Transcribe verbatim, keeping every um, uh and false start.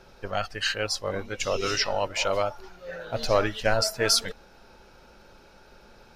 که وقتی خرس وارد چادر شما بشود و تاریک است حس می‌کنید.